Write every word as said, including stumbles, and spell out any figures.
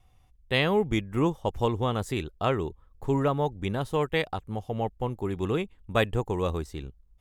তেওঁৰ বিদ্ৰোহ সফল হোৱা নাছিল আৰু খুৰ্ৰামক বিনাচৰ্তে আত্মসমৰ্পণ কৰিবলৈ বাধ্য কৰোৱা হৈছিল।